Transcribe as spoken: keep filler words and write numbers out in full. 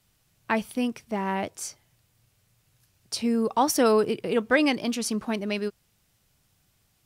I think that to also, it, it'll bring an interesting point that maybe